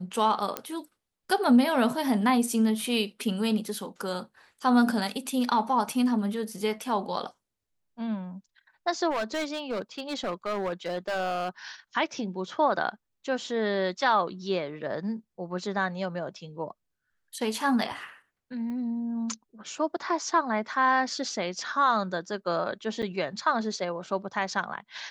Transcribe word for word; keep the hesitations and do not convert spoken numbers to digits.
抓耳，就根本没有人会很耐心的去品味你这首歌，他们可能一听哦不好听，他们就直接跳过了。嗯，但是我最近有听一首歌，我觉得还挺不错的，就是叫《野人》，我不知道你有没有听过。谁唱的呀？嗯，我说不太上来他是谁唱的，这个就是原唱是谁，我说不太上来。